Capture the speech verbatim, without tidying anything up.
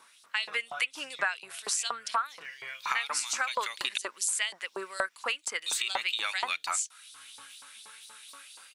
I've been thinking about you for some time, and I was troubled because it was said that we were acquainted as loving friends.